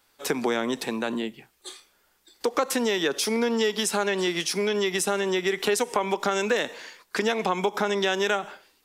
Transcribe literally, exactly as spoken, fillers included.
같은 모양이 된다는 얘기야. 똑같은 얘기야. 죽는 얘기, 사는 얘기, 죽는 얘기, 사는 얘기를 계속 반복하는데 그냥 반복하는 게 아니라